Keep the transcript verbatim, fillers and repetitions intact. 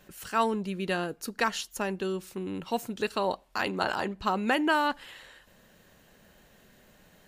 Frauen, die wieder zu Gast sein dürfen, hoffentlich auch einmal ein paar Männer.